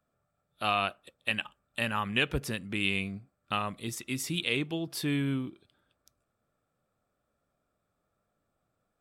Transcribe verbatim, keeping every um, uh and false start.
uh, an an omnipotent being, um, is is he able to